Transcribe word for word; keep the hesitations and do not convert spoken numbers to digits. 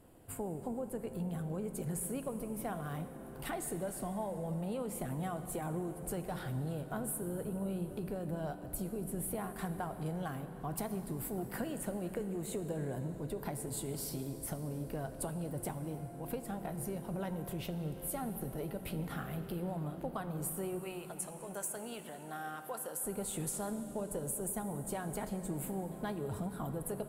通过这个营养，我也减了十一公斤下来。开始的时候我没有想要加入这个行业，当时因为一个的机会之下，看到原来哦家庭主妇可以成为更优秀的人，我就开始学习，成为一个专业的教练。我非常感谢 Herbalife Nutrition 有这样子的一个平台给我们，不管你是一位很成功的生意人啊，或者是一个学生，或者是像我这样家庭主妇，那有很好的这个